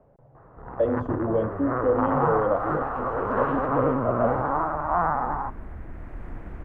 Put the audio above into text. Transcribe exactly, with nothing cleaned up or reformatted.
En su juventud fue miembro de la Juventud Socialista de Cataluña.